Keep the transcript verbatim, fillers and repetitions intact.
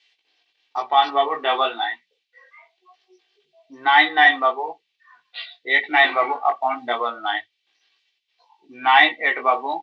upon Babu double nine, nine nine Babu eight nine Babu upon double nine, nine eight Babu